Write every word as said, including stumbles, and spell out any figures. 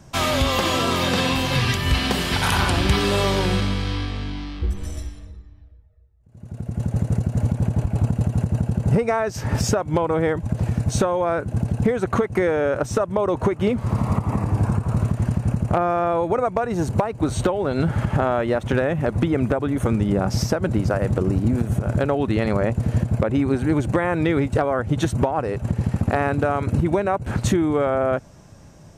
Hey guys, Submoto here. So uh, here's a quick uh, a Submoto quickie. Uh, one of my buddies' bike was stolen uh, yesterday, a B M W from the uh, seventies, I believe, an oldie anyway. But he was it was brand new. He or he just bought it, and um, he went up to. Uh,